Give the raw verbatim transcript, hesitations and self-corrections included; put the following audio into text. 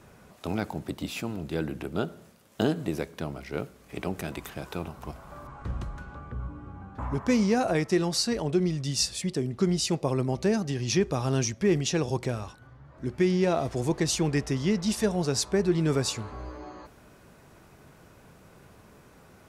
dans la compétition mondiale de demain, un des acteurs majeurs et donc un des créateurs d'emplois. Le P I A a été lancé en deux mille dix suite à une commission parlementaire dirigée par Alain Juppé et Michel Rocard. Le P I A a pour vocation d'étayer différents aspects de l'innovation.